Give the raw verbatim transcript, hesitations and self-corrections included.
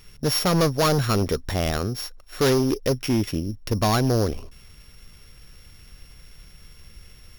the sum of one hundred pounds, free of duty to buy mourning.